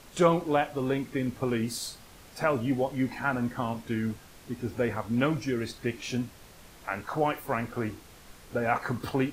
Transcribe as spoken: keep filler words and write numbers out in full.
Don't let the LinkedIn police tell you what you can and can't do, because they have no jurisdiction, and quite frankly, they are complete